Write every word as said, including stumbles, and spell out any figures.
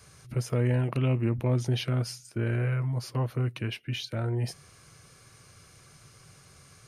پسر انقلابی و بازنشسته مسافرکش بیشتر نیست.